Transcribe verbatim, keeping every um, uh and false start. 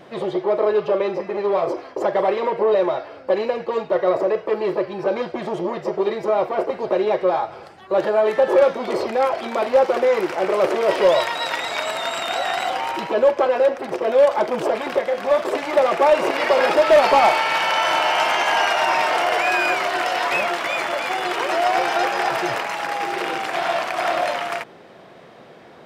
pisos i quatre rellotjaments individuals, s'acabaria amb el problema. Tenint en compte que la Sareb té més de quinze mil pisos buits i podrint-se de fàstic, ho tenia clar. La Generalitat s'ha de posicionar immediatament en relació a això. I que no pararem fins que no aconseguim que aquest bloc sigui de la pah i sigui per la gent de la pah.